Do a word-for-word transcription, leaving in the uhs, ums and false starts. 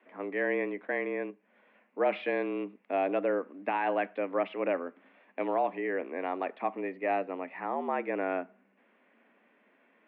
Hungarian, Ukrainian, Russian, uh, another dialect of Russian, whatever. And we're all here, and, and I'm like talking to these guys, and I'm like, how am I gonna